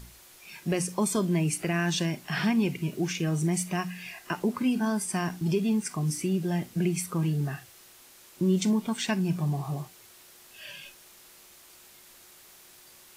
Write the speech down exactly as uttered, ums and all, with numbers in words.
Bez osobnej stráže hanebne ušiel z mesta a ukrýval sa v dedinskom sídle blízko Ríma. Nič mu to však nepomohlo.